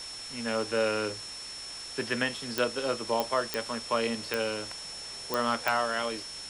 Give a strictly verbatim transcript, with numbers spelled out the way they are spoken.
you know, the the dimensions of the, of the ballpark definitely play into where my power alleys